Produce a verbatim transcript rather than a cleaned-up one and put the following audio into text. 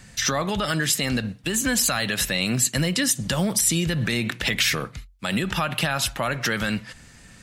struggle to understand the business side of things, and they just don't see the big picture. My new podcast, Product Driven,